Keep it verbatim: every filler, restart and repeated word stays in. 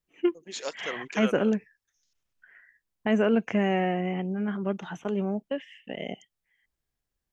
مفيش اكتر من كده عايزة اقول لك دلوقتي. عايزة اقول لك آه، يعني انا برضو حصل لي موقف.